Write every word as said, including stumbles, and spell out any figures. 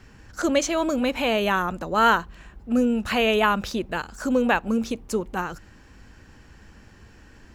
คือไม่ใช่ว่ามึงไม่พยายามแต่ว่ามึงพยายามผิดอ่ะคือมึงแบบมึงผิดจุดอ่ะ